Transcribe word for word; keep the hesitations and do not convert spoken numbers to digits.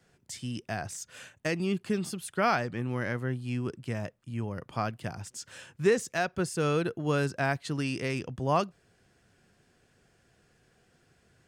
T S, and you can subscribe in wherever you get your podcasts. This episode was actually a blog